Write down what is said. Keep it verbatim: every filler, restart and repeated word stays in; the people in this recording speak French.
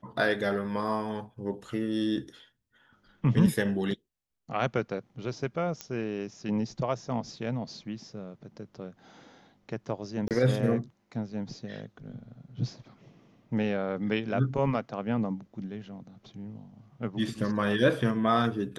a également repris une Mhm. symbolique. Ouais, peut-être. Je sais pas, c'est c'est une histoire assez ancienne en Suisse, euh, peut-être euh, quatorzième Je vais siècle, sur- quinzième siècle, euh, je sais pas. Mais, euh, mais la pomme intervient dans beaucoup de légendes, absolument. Euh, beaucoup Justement, d'histoires. il va sûrement jeter